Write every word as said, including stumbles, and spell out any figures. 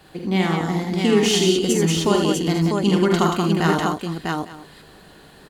now, and he or she is an employee, and, you know, we're talking about